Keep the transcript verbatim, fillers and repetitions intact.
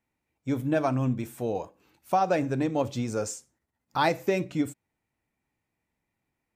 you've never known before. Father, in the name of Jesus, I thank you